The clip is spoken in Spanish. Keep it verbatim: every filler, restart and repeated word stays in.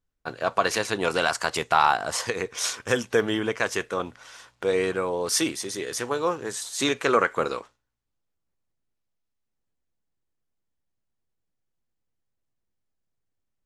Aparece el señor de las cachetadas, el temible cachetón. Pero sí, sí, sí, ese juego es, sí que lo recuerdo.